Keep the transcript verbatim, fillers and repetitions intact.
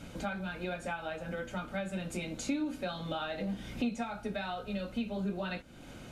talking about U S allies under a Trump presidency and to film Mud, he talked about, you know, people who'd want to